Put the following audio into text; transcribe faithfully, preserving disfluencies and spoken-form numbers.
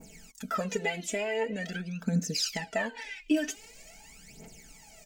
kontynencie na drugim końcu świata i od